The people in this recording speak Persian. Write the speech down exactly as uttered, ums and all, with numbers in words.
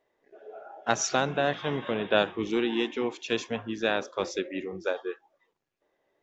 اصلا درک نمی‌کنی در حضور یه جفت چشم هیز از کاسه بیرون زده